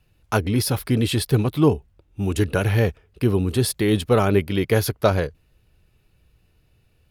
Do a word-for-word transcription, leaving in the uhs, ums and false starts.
اگلی صف کی نشستیں مت لو۔ مجھے ڈر ہے کہ وہ مجھے اسٹیج پر آنے کے لیے کہہ سکتا ہے۔